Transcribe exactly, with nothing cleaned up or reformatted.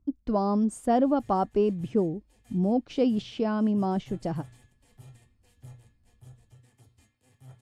ತ್ವಾಂ ಸರ್ವಪಾಪೇಭ್ಯೋ ಮೋಕ್ಷಯಿಷ್ಯಾಮಿ ಮಾ ಶುಚಃ.